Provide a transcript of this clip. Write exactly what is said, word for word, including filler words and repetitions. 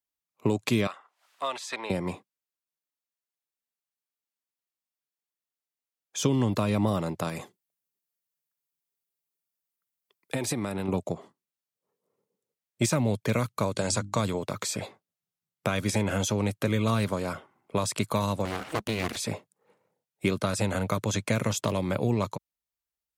Lukija Anssi Niemi. Sunnuntai ja maanantai. Ensimmäinen luku. Isä muutti rakkautensa Kajuutaksi. Päivisin hän suunnitteli laivoja, laski kaavoja ja piirsi. Iltaisin hän kapusi kerrostalomme ullako